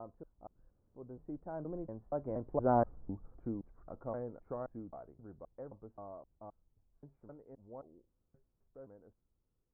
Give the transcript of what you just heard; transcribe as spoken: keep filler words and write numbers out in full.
um, to, uh, for the sea time many and again design to to uh, come and try to body everybody every uh uh instrument in one experiment is